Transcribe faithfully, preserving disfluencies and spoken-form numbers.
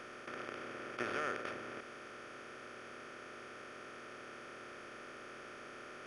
Dessert.